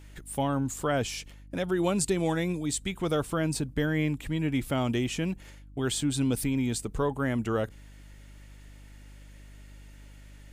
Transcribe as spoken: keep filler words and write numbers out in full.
Farm Fresh. And every Wednesday morning, we speak with our friends at Berrien Community Foundation, where Susan Matheny is the program director.